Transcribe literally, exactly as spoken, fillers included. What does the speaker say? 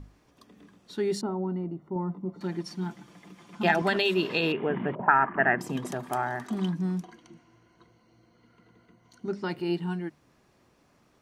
So you saw one eighty-four. Looks like it's not. Yeah, one eighty-eight was the top that I've seen so far. Mm-hmm. Looks like eight hundred.